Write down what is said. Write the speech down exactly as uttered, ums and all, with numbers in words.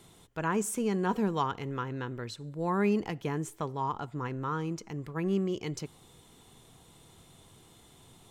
But I see another law in my members, warring against the law of my mind and bringing me into